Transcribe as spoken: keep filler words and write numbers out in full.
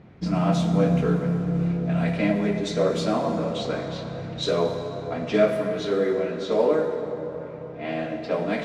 It's an awesome wind turbine, and I can't wait to start selling those things. So I'm Jeff from Missouri Wind and Solar, and until next